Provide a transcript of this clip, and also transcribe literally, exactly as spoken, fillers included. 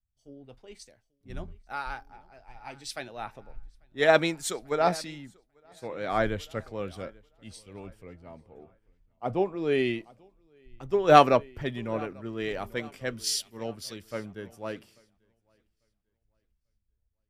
hold a place there. You know, I I I just find it laughable. Yeah, I mean, so when I see sort of Irish tricklers at Easter Road, for example, I don't really, I don't really have an opinion on it. Really, I think Hibs were obviously founded like